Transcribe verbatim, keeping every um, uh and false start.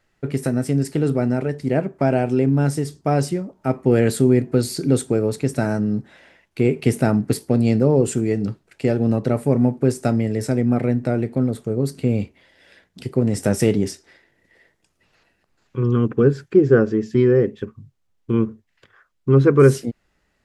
Lo que están haciendo es que los van a retirar para darle más espacio a poder subir pues los juegos que están, que, que están pues poniendo o subiendo. Porque de alguna otra forma pues también les sale más rentable con los juegos que, que con estas series. No, pues quizás sí, sí, de hecho. Mm, No sé, pero es, Sí.